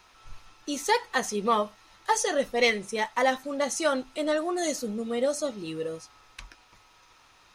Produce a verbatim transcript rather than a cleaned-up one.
Isaac Asimov hace referencia a la Fundación en algunos de sus numerosos libros.